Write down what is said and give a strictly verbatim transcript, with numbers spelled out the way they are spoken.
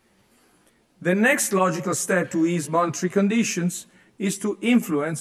The next logical step to ease monetary conditions is to influence